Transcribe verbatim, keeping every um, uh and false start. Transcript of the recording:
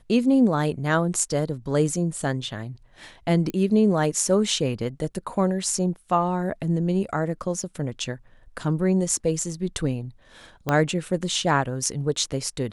Evening light now instead of blazing sunshine, and evening light so shaded that the corners seemed far and the many articles of furniture, cumbering the spaces between, larger for the shadows in which they stood